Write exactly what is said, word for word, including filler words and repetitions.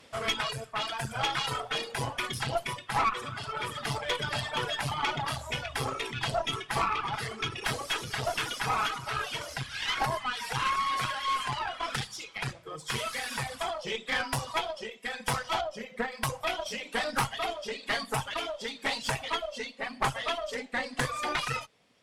Chicken move, chicken twerk, chicken move, chicken drop it, chicken flop it, chicken shake it, chicken pop it, chicken kiss.